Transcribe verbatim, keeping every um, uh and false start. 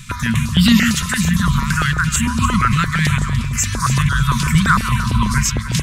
이제 첫 번째 얘기하고 나서 일단 친구를 만나기로 해가지고 친구 관계로 해서 군대 앞으로 가보도록 하겠습니다.